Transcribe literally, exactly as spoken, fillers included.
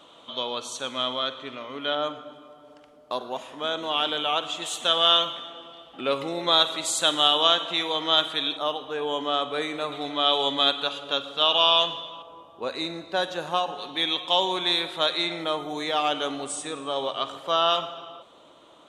والسماوات العلى الرحمن على العرش استوى له ما في السماوات وما في الأرض وما بينهما وما تحت الثرى وإن تجهر بالقول فإنه يعلم السر وأخفى